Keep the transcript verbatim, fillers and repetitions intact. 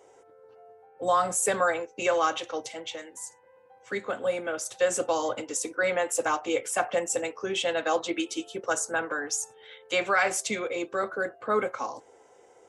long simmering theological tensions, frequently most visible in disagreements about the acceptance and inclusion of L G B T Q plus members, gave rise to a brokered protocol